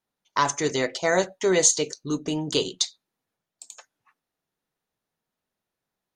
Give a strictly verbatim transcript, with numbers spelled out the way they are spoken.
after their characteristic looping gait.